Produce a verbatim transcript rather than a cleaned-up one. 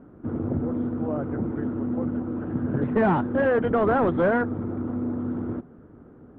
Yeah. Hey, I didn't know that was there.